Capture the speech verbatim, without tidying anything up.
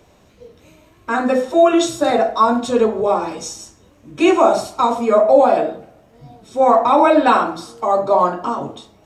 And the foolish said unto the wise, Give us of your oil, for our lamps are gone out.